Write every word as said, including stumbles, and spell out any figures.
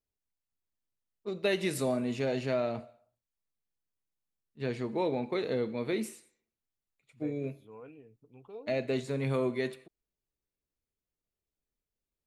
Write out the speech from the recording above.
O Dead Zone já, já, já jogou alguma coisa, é, alguma vez? Tipo, Dead Zone? Nunca. é Dead Zone Rogue, é tipo